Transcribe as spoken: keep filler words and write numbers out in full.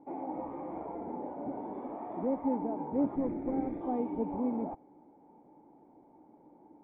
This is a vicious crowd fight between the